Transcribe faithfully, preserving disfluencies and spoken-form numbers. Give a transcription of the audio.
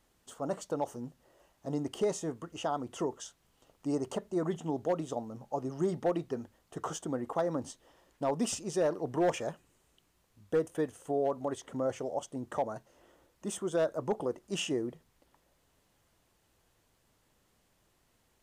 for next to nothing, and in the case of British Army trucks, they either kept the original bodies on them or they rebodied them to customer requirements. Now this is a little brochure, Bedford, Ford, Morris Commercial, Austin, comma. This was a, a booklet issued